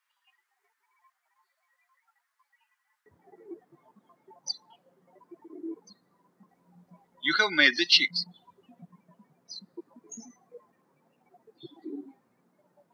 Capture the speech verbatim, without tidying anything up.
You have made the chicks.